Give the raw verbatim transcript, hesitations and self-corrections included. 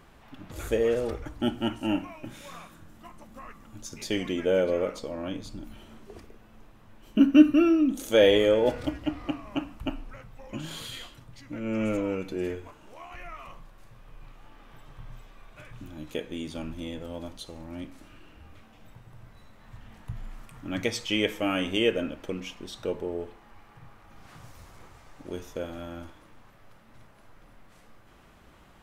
Fail. It's a two D there though, that's alright, isn't it? Fail. Oh dear. I get these on here though, that's alright. And I guess G F I here then to punch this gobbo with uh